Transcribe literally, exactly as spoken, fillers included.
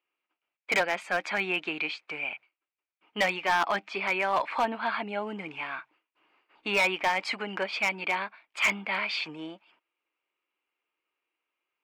들어가서 저희에게 이르시되 너희가 어찌하여 번화하며 우느냐 이 아이가 죽은 것이 아니라 잔다 하시니